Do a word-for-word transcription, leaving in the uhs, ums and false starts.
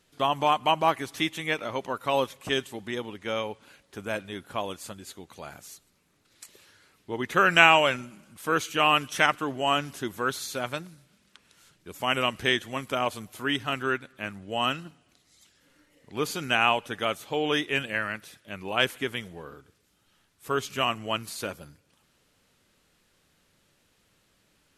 Baumbach is teaching it. I hope our college kids will be able to go to that new college Sunday school class. Well, we turn now in First John chapter one to verse seven. You'll find it on page one thousand three hundred one. Listen now to God's holy, inerrant, and life-giving word. First John one seven.